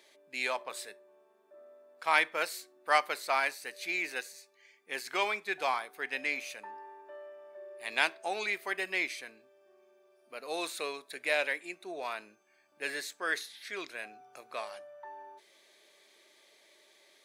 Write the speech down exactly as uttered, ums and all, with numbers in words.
the opposite. Caiaphas prophesies that Jesus is going to die for the nation, and not only for the nation, but also to gather into one the dispersed children of God.